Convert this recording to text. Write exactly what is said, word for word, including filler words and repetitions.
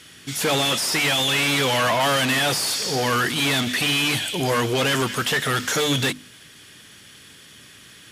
fill out C L E or R N S or E M P or whatever particular code that